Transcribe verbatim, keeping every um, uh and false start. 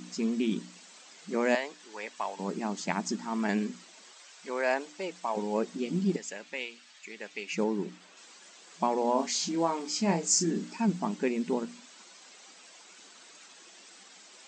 经历。有人以为保罗要辖制他们，有人被保罗严厉的责备，觉得被羞辱。保罗希望下一次探访哥林多